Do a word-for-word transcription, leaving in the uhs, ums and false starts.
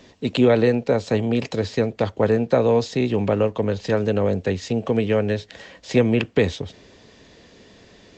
equivalente a seis mil trescientas cuarenta dosis y un valor comercial de noventa y cinco millones cien mil pesos.